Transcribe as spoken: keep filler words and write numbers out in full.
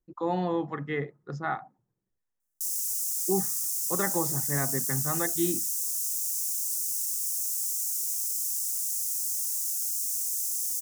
incómodo porque, o sea, uff, otra cosa, espérate, pensando aquí,